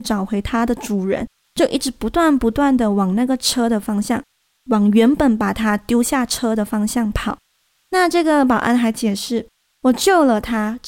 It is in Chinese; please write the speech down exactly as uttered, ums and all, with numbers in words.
找回它的主人，就一直不断不断的往那个车的方向，往原本把它丢下车的方向跑。那这个保安还解释，我救了他，